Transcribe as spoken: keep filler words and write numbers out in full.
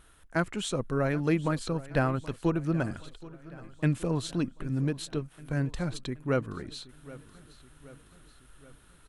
After supper I laid myself down at the foot of the mast, and fell asleep in the midst of fantastic reveries.